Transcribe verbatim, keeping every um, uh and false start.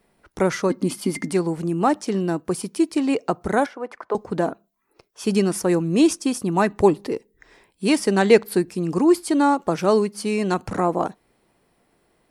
Прошу отнестись к делу внимательно, посетителей опрашивать кто куда. Сиди на своем месте и снимай польты. Если на лекцию кинь Грустина, пожалуйте направо.